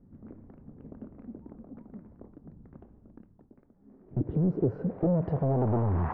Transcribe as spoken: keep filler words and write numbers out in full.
Peace ist immaterielle Benennung.